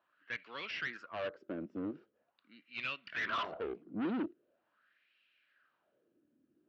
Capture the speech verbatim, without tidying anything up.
The groceries are expensive. You know, they're not. Me.